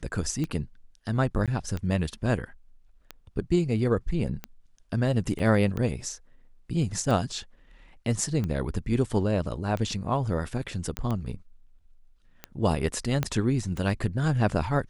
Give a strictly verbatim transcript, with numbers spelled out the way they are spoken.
the Kosekin, I might perhaps have managed better. But being a European, a man of the Aryan race, being such, and sitting there with the beautiful Layla lavishing all her affections upon me, why, it stands to reason that I could not have the heart